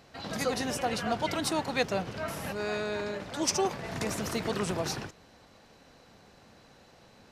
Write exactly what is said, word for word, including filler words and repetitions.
Dwie godziny staliśmy. No potrąciło kobietę w tłuszczu. Jestem z tej podróży właśnie.